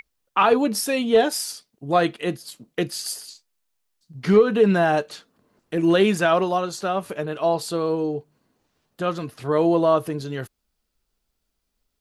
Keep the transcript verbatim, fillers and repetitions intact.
I would say yes. Like it's it's good in that it lays out a lot of stuff, and it also doesn't throw a lot of things in your